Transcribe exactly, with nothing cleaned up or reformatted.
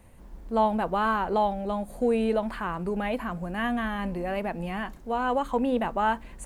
ลองแบบว่าลองลองคุยลองถามดูไหมถามหัวหน้างานหรืออะไรแบบนี้ว่าว่าเขามีแบบว่า